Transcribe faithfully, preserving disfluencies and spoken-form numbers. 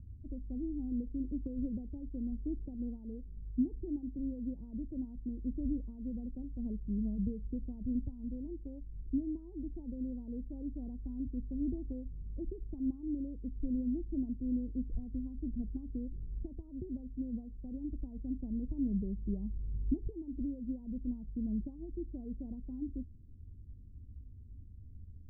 तो सभी हैं, लेकिन इसे हृदयपल से महसूस करने वाले मुख्यमंत्री योगी आदित्यनाथ ने इसे भी आगे बढ़कर पहल की है। देश के स्वाधीनता आंदोलन को निर्णायक दिशा देने वाले चौरी चौरा कांड के शहीदों को उचित सम्मान मिले, इसके लिए मुख्यमंत्री ने इस ऐतिहासिक घटना के शताब्दी वर्ष में वर्ष पर्यंत कार्यक्रम करने का निर्देश दिया। मुख्यमंत्री योगी आदित्यनाथ की मंशा है कि चौरी चौरा कांड के